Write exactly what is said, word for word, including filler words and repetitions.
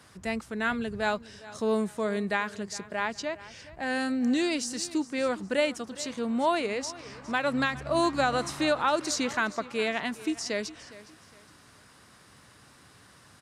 Ik denk voornamelijk wel gewoon voor hun dagelijkse praatje. Um, nu is de stoep heel erg breed, wat op zich heel mooi is. Maar dat maakt ook wel dat veel auto's hier gaan parkeren en fietsers.